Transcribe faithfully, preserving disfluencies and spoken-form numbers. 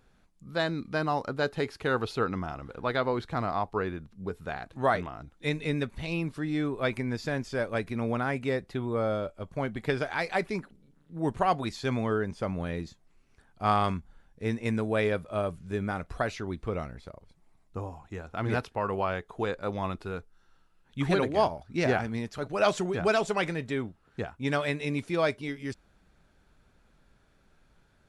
then then I'll, that takes care of a certain amount of it. Like I've always kind of operated with that right. in mind. In in the pain for you, like in the sense that, like, you know, when I get to a, a point, because I, I think we're probably similar in some ways, um, in, in the way of, of the amount of pressure we put on ourselves. Oh, yeah. I mean, yeah. that's part of why I quit. I wanted to You hit a again. wall. Yeah. yeah. I mean, it's like, what else are we, yeah. what else am I going to do? Yeah. You know, and, and you feel like you're, you're